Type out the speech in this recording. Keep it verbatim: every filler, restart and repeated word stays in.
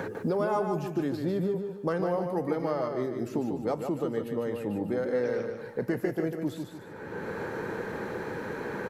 Não é algo desprezível, mas não é um problema insolúvel. Absolutamente não é insolúvel. É, é perfeitamente possível.